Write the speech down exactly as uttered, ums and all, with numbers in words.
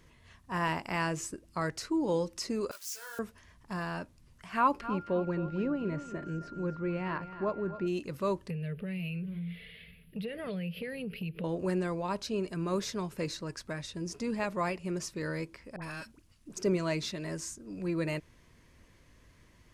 uh, as our tool to observe uh, how people, when viewing a sentence, would react, what would be evoked in their brain. Mm. Generally, hearing people, when they're watching emotional facial expressions, do have right hemispheric uh, stimulation, as we would anticipate.